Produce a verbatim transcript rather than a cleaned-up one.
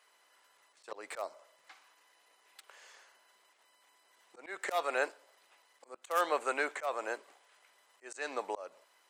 Shall he come? The new covenant, the term of the new covenant is in the blood.